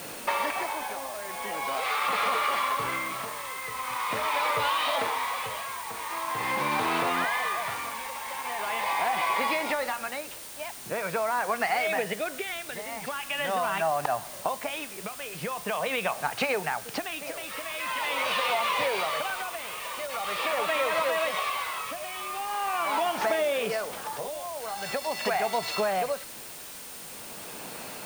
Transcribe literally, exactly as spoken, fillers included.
Did you enjoy that, Monique? Yep. It was all right, wasn't it? It was a good game, but yeah. It didn't quite get us no, right. No, no, no. OK, Robbie, it's your throw. Here we go. Right, to you now. To me, to me, to me, to me. To you, Robbie. Come on, Robbie. To you, Robbie. To you, to you, to you. To me, one. One space. Oh, we're on the double square. The double square. Double